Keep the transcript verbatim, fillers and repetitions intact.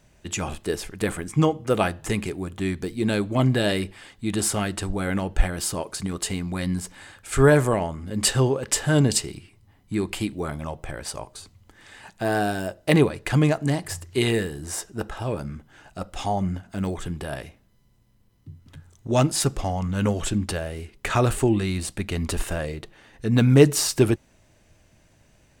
the jot of difference. Not that I think it would do, but you know, one day you decide to wear an odd pair of socks and your team wins. Forever on, until eternity, you'll keep wearing an odd pair of socks. Uh, anyway, coming up next is the poem Upon an Autumn Day. Once upon an autumn day, colourful leaves begin to fade. In the midst of a